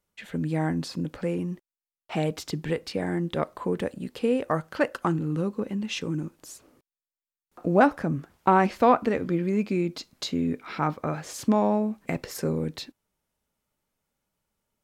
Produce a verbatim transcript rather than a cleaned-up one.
from Yarns from the Plane, head to brit yarn dot co dot U K or click on the logo in the show notes. Welcome. I thought that it would be really good to have a small episode